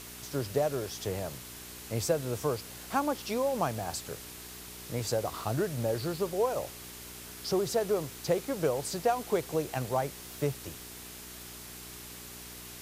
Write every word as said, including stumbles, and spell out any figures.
master's debtors to him. And he said to the first, "How much do you owe my master?" And he said, "A hundred measures of oil." So he said to him, "Take your bill, sit down quickly, and write fifty."